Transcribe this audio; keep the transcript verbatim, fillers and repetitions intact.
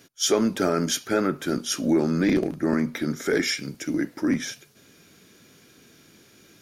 Sometimes penitents will kneel during confession to a priest.